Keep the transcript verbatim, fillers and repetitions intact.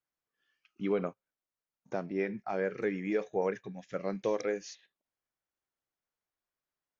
Y bueno, también haber revivido jugadores como Ferran Torres.